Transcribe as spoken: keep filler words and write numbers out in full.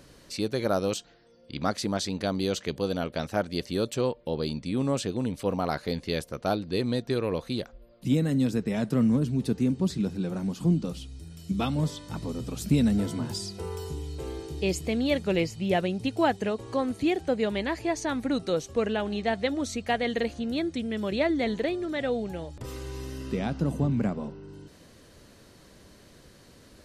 siete grados y máximas sin cambios que pueden alcanzar dieciocho o veintiuno según informa la Agencia Estatal de Meteorología. cien años de teatro no es mucho tiempo si lo celebramos juntos. Vamos a por otros cien años más. Este miércoles día veinticuatro, concierto de homenaje a San Frutos por la Unidad de Música del Regimiento Inmemorial del Rey número uno. Teatro Juan Bravo.